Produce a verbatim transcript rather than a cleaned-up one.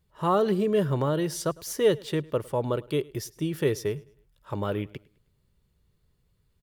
हाल ही में हमारे सबसे अच्छे परफ़ॉर्मर के इस्तीफ़े से हमारी टी